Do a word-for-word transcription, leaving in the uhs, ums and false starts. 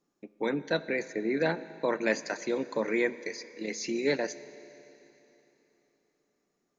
Se encuentra precedida por la estación Corrientes y le sigue la estación San Martín.